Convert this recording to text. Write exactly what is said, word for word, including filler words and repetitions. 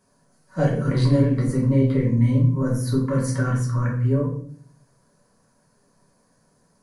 Her original designated name was Superstar Scorpio.